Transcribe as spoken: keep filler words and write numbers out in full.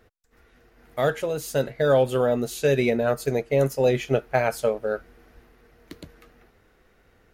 Archelaus sent heralds around the city announcing the cancellation of Passover.